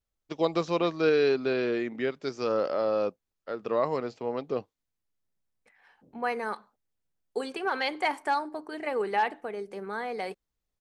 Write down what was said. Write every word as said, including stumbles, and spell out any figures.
¿Tú cuántas horas le, le inviertes a, a- al trabajo en este momento? Bueno, últimamente ha estado un poco irregular por el tema de la